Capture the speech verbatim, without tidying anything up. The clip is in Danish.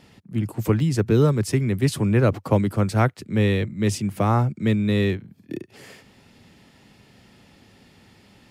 ville kunne forlige sig bedre med tingene, hvis hun netop kom i kontakt med, med sin far. Men øh,